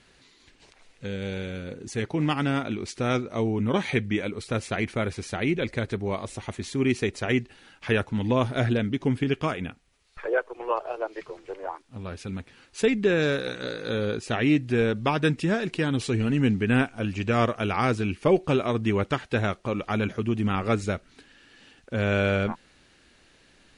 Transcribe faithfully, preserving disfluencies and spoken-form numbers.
سيكون معنا الأستاذ أو نرحب بالأستاذ سعيد فارس السعيد، الكاتب والصحفي السوري. سيد سعيد، حياكم الله، أهلا بكم في لقائنا. حياكم الله، أهلا بكم جميعا. الله يسلمك. سيد سعيد، بعد انتهاء الكيان الصهيوني من بناء الجدار العازل فوق الأرض وتحتها على الحدود مع غزة،